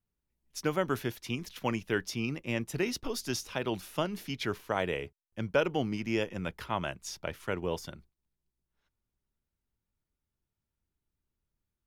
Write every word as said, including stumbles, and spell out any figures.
It's November fifteenth, twenty thirteen, and today's post is titled Fun Feature Friday, Embeddable Media in the Comments by Fred Wilson.